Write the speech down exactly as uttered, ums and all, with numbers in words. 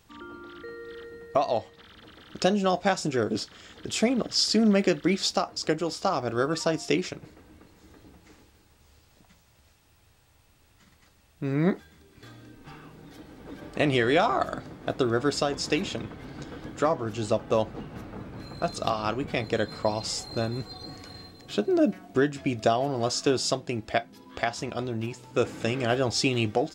Uh-oh. Attention all passengers. The train will soon make a brief stop, scheduled stop at Riverside Station. Hmm. And here we are, at the Riverside Station. Drawbridge is up though. That's odd, we can't get across then. Shouldn't the bridge be down unless there's something pa passing underneath the thing and I don't see any bolts